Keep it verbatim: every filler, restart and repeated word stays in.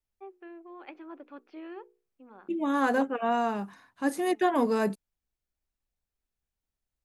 え、すごい。え、じゃあまだ途中今。今、だから、始めたのが